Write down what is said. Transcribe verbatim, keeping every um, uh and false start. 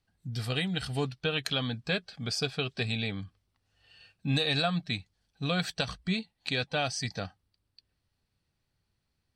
דברים לכבוד פרק למ"ט בספר תהילים. נעלמתי, לא אפתח פי כי אתה עשית.